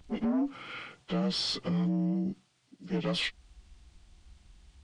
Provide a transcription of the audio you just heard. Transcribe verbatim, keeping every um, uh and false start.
dass ähm, wir das